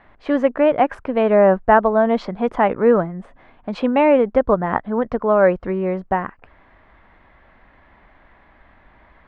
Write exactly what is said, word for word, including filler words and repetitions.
She was a great excavator of Babylonish and Hittite ruins, and she married a diplomat who went to glory three years back.